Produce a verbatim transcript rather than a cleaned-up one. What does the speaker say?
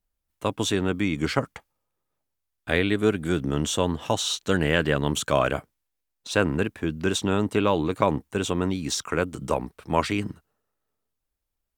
på sine bygeskjørt. Eilifur Gudmundsson haster ned gjennom skaret, sender puddersnøen til alle kanter som en iskledd dampmaskin.